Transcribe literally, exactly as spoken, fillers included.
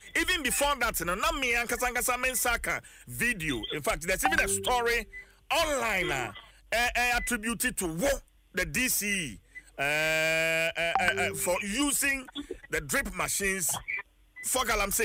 Even before that, no, na me ankasa mensaka video. In fact, there's even a story online uh, uh, uh, attributed to Wo, the D C E, uh, uh, uh, uh, for using the drip machines for Galamsey.